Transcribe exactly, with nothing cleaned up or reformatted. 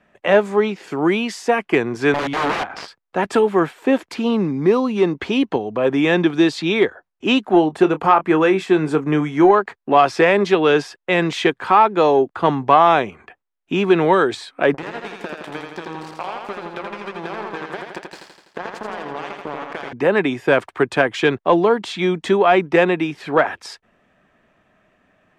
every three seconds in the U S That's over fifteen million people by the end of this year, equal to the populations of New York, Los Angeles, and Chicago combined. Even worse, identity theft victims often don't even know they're victims. That's why LifeLock Identity Theft Protection alerts you to identity threats.